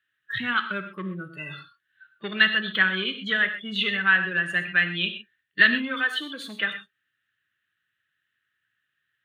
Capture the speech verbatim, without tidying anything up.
Créer un hub communautaire. Pour Nathalie Carrier, directrice générale de la Z A C Vanier, l'amélioration de son quartier